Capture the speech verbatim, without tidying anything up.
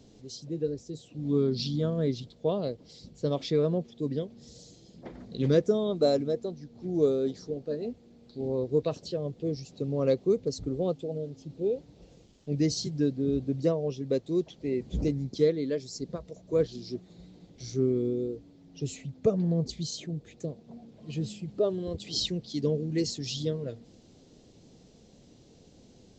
décidé de rester sous euh, J un et J trois. Ça marchait vraiment plutôt bien. Et le matin, bah, le matin du coup, euh, il faut empanner pour euh, repartir un peu justement à la côte parce que le vent a tourné un petit peu. On décide de, de, de bien ranger le bateau, tout est, tout est nickel. Et là, je sais pas pourquoi, je, je, je, je suis pas mon intuition, putain. Je suis pas mon intuition qui est d'enrouler ce J un là.